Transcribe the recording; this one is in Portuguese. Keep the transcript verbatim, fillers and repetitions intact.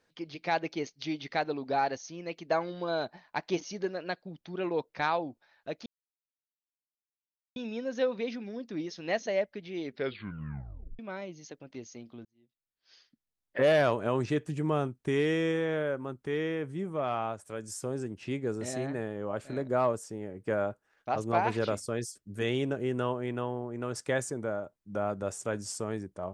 de cada, de, de cada lugar, assim, né? Que dá uma aquecida na, na cultura local. Aqui em Minas eu vejo muito isso, nessa época de festa junina. Demais isso acontecer, inclusive. É, é um jeito de manter, manter viva as tradições antigas, assim, é, né? Eu acho é. legal, assim, que a, as novas parte. gerações vêm e não, e não, e não, e não esquecem da, da, das tradições e tal.